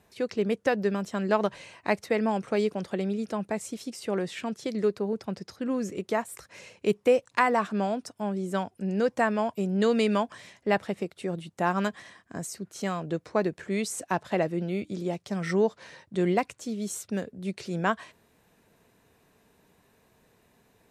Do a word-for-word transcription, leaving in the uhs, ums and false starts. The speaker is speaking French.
que les méthodes de maintien de l'ordre actuellement employées contre les militants pacifiques sur le chantier de l'autoroute entre Toulouse et Castres étaient alarmantes, en visant notamment et nommément la préfecture du Tarn. Un soutien de poids de plus après la venue, il y a quinze jours, de l'activisme du climat.